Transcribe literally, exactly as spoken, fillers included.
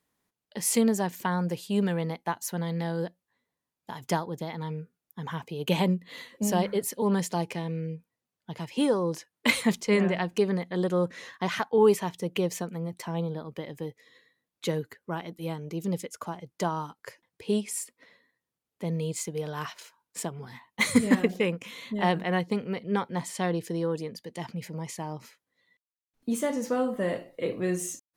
as soon as I've found the humour in it, that's when I know that, that I've dealt with it and I'm I'm happy again. Mm. So it's almost like um like I've healed. I've turned yeah. it. I've given it a little. I ha- always have to give something a tiny little bit of a joke right at the end, even if it's quite a dark piece. There needs to be a laugh somewhere. Yeah. I think, yeah. um, and I think not necessarily for the audience, but definitely for myself. You said as well that it was